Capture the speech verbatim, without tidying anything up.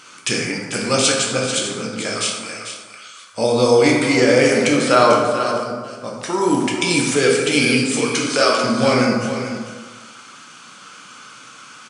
and less expensive than gasoline. Although E P A in two thousand approved E fifteen for two thousand one and